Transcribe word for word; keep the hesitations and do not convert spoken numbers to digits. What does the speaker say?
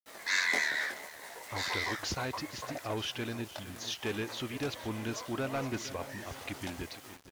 Auf der Rückseite ist die ausstellende Dienststelle sowie das Bundes- oder Landeswappen abgebildet.